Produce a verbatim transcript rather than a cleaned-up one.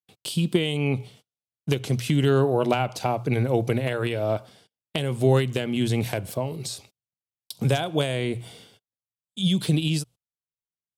keeping the computer or laptop in an open area and avoid them using headphones. That way, you can easily